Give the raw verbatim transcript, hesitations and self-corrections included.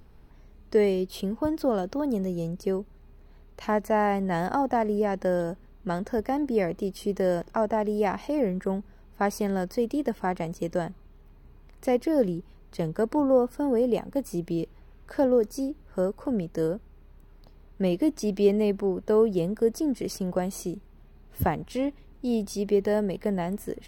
对群婚做了多年的研究。他在南澳大利亚的芒特甘比尔地区的澳大利亚黑人中发现了最低的发展阶段。在这里，整个部落分为两个级别，克洛基和库米德。每个级别内部都严格禁止性关系，反之，一级别的每个男子